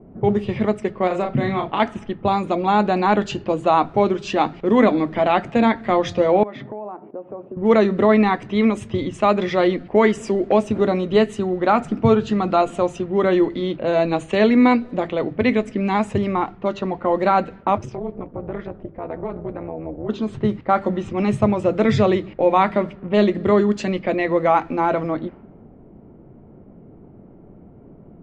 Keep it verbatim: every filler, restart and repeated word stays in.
Republike Hrvatske koja zapravo ima akcijski plan za mlade, naročito za područja ruralnog karaktera, kao što je ova škola, da se osiguraju brojne aktivnosti i sadržaji koji su osigurani djeci u gradskim područjima, da se osiguraju i e, na selima, dakle u prigradskim naseljima. To ćemo kao grad apsolutno podržati kada god budemo u mogućnosti, kako bismo ne samo zadržali ovakav velik broj učenika, nego ga naravno i